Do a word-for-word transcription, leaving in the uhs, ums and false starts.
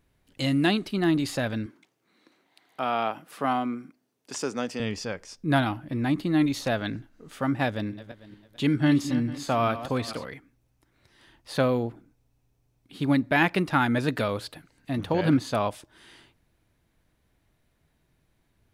In nineteen ninety-seven, uh, from... This says nineteen ninety-six. No, no. In nineteen ninety-seven, from heaven, Jim Henson saw Toy Story. So he went back in time as a ghost and told okay. himself